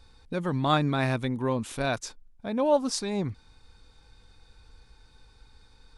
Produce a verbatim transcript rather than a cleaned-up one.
Never mind my having grown fat. I know all the same.